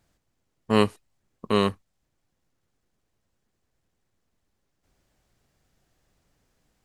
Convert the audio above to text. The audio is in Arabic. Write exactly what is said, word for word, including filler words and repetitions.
مم. مم.